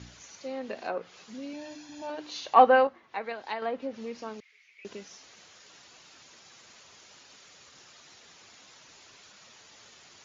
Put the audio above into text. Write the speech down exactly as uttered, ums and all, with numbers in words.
stand out to me as much. Although I really I like his new song because